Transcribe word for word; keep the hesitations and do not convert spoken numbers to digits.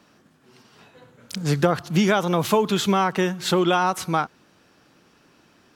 Dus ik dacht, wie gaat er nou foto's maken zo laat? Maar